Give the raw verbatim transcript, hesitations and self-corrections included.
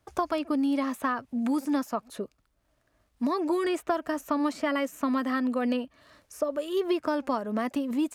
म तपाईँको निराशा बुझ्न सक्छु। म गुणस्तरका समस्यालाई समाधान गर्ने सबै विकल्पहरूमाथि विचार